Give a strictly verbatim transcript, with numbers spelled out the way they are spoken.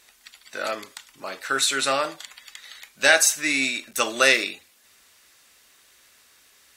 um, my cursor's on, that's the delay